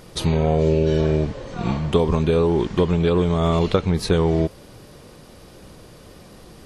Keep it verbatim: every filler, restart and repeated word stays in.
Smo u dobrom delu, dobrim delovima utakmice, u